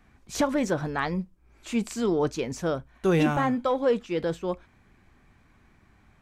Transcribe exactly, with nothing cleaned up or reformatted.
消费者很难去自我检测，对啊，一般都会觉得说